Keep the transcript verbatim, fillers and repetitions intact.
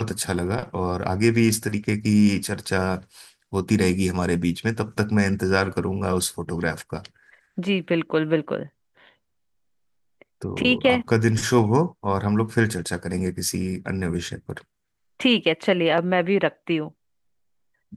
बहुत अच्छा लगा, और आगे भी इस तरीके की चर्चा होती रहेगी हमारे बीच में। तब तक मैं इंतजार करूंगा उस फोटोग्राफ का। जी बिल्कुल बिल्कुल। तो ठीक है। आपका दिन शुभ हो, और हम लोग फिर चर्चा करेंगे किसी अन्य विषय पर। ठीक है, चलिए अब मैं भी रखती हूँ।